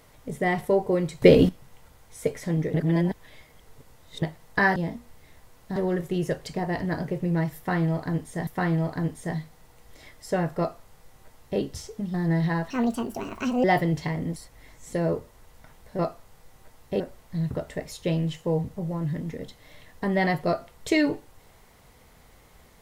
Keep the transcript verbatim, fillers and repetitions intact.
is therefore going to be six hundred. I'm going to add, yeah, add all of these up together, and that'll give me my final answer. Final answer. So I've got eight, and I have, how many tens do I have? I have eleven tens. So I've got eight, and I've got to exchange for a one hundred. And then I've got two